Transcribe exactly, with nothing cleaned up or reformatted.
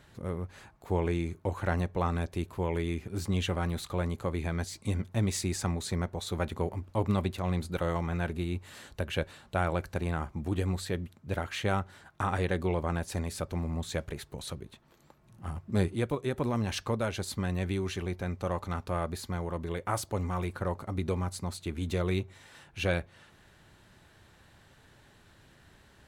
kvôli ochrane planéty, kvôli znižovaniu skleníkových emisí sa musíme posúvať k obnoviteľným zdrojom energií, takže tá elektrina bude musieť byť drahšia a aj regulované ceny sa tomu musia prispôsobiť. A je, je podľa mňa škoda, že sme nevyužili tento rok na to, aby sme urobili aspoň malý krok, aby domácnosti videli, že